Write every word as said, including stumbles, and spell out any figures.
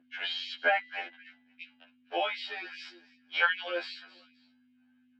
respected voices, journalists,